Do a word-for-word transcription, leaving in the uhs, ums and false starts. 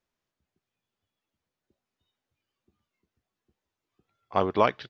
I would like to